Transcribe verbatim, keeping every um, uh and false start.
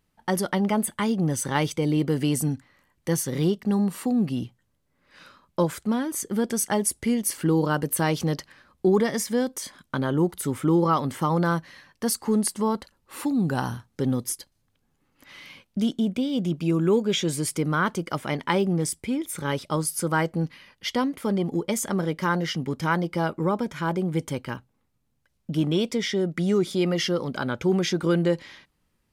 also ein ganz eigenes Reich der Lebewesen, das Regnum fungi. Oftmals wird es als Pilzflora bezeichnet oder es wird, analog zu Flora und Fauna, das Kunstwort Funga benutzt. Die Idee, die biologische Systematik auf ein eigenes Pilzreich auszuweiten, stammt von dem U S-amerikanischen Botaniker Robert Harding Whittaker. Genetische, biochemische und anatomische Gründe